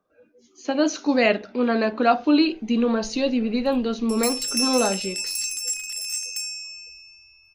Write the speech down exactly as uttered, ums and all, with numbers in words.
S'ha descobert una necròpoli d'inhumació dividida en dos moments cronològics.